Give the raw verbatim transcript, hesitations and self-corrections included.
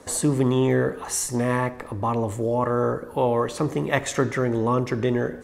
a souvenir, a snack, a bottle of water, or something extra during lunch or dinner.